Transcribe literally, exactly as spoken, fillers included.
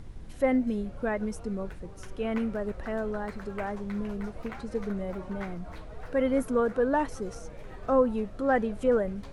"Defend me," cried Mister Mogford, scanning by the pale light of the rising moon the features of the murdered man. "But it is Lord Bellasis! Oh, you bloody villain!